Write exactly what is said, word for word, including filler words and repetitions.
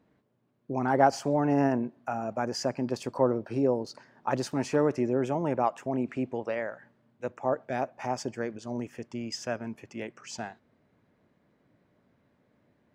When I got sworn in uh, by the Second District Court of Appeals, I just want to share with you, there was only about twenty people there. The part passage rate was only fifty-seven, fifty-eight percent.